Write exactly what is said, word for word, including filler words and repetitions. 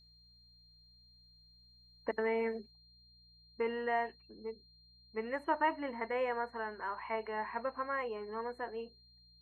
تمام. بال... بال- بالنسبة طيب للهدايا مثلا او حاجة، حابة افهمها يعني اللي هو مثلا ايه،